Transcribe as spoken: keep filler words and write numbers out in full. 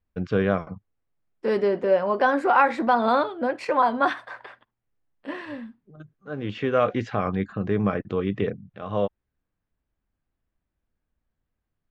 成这样。对对对，我刚说二十磅，嗯，能吃完吗？那你去到一场，你肯定买多一点，然后